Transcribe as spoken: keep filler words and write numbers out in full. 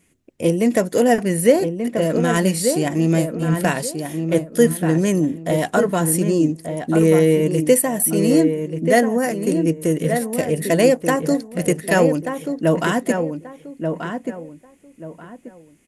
اللي انت بتقولها بالذات اللي انت آه، بتقولها معلش بالذات يعني ما آه، معلش ينفعش. يعني ما ما الطفل ينفعش. من آه، أربع الطفل سنين من آه، أربع ل- سنين لتسع سنين ل- ده لتسع الوقت اللي بت... سنين ده الخ- الوقت اللي الخلايا بت... بتاعته الخ- الخلايا بتتكون. بتاعته لو قعدت بتتكون. لو قعدت لو قعدت